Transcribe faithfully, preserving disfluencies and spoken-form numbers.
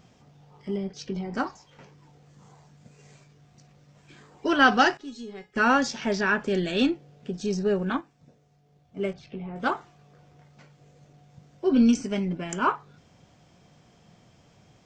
على هذا الشكل هذا. ولابا كيجي هكا شي حاجه عاطيه للعين، كتجي زويونه على هذا الشكل هذا. وبالنسبه للنباله